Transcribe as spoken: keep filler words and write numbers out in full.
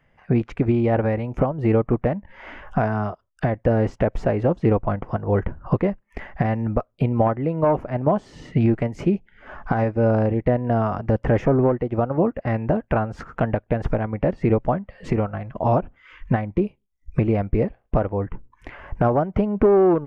which we are varying from zero to ten uh, at the step size of zero point one volt. Okay, and in modeling of N MOS, you can see I've uh, written uh, the threshold voltage one volt and the transconductance parameter zero point zero nine or ninety milliampere per volt. Now one thing to